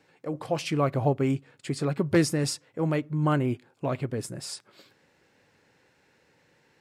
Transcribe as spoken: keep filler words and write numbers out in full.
It will cost you like a hobby. Treat it like a business. It will make money like a business.